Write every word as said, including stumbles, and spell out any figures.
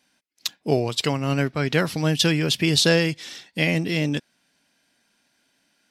Oh, what's going on, everybody? Derek from Lamso U S P S A, and in